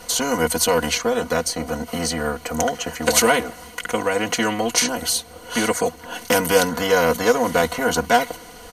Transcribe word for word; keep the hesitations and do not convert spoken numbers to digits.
assume if it's already shredded, that's even easier to mulch if you want to. That's right. Go right into your mulch. Nice. Beautiful. And then the uh, the other one back here is a back